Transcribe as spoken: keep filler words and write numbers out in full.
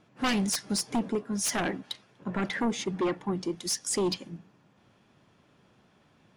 Heinz was deeply concerned about who should be appointed to succeed him.